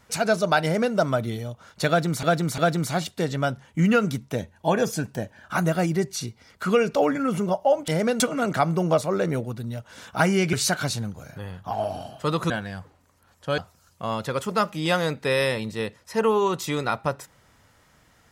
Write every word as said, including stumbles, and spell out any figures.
찾아서 많이 헤맨단 말이에요. 제가 지금 사가 지금 사가 지금 사십 대지만 유년기 때 어렸을 때 아 내가 이랬지 그걸 떠올리는 순간 엄청 헤맨청난 감동과 설렘이 오거든요. 아이에게 시작하시는 거예요. 네. 어. 저도 그러네요. 저 어, 제가 초등학교 이 학년 때 이제 새로 지은 아파트